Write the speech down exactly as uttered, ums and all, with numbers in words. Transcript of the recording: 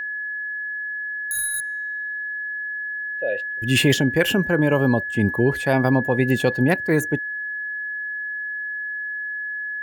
Cześć. W dzisiejszym pierwszym premierowym odcinku chciałem Wam opowiedzieć o tym, jak to jest być